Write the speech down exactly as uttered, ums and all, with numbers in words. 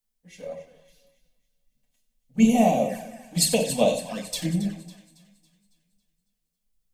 For sure. We have, we spent what, like two,